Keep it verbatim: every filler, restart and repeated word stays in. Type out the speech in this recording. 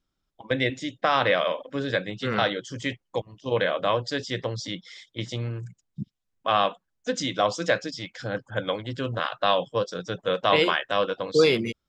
我们年纪大了，不是讲年纪大，嗯有出去工作了，然后这些东西已经啊、自己老实讲，自己可很容易就拿到或者是得到诶，买到的东西。对，